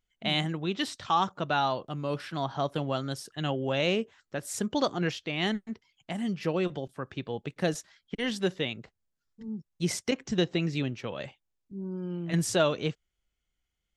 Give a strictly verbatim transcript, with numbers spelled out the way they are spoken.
And we just talk about emotional health and wellness in a way that's simple to understand and enjoyable for people. Because here's the thing, you stick to the things you enjoy. Mm. And so if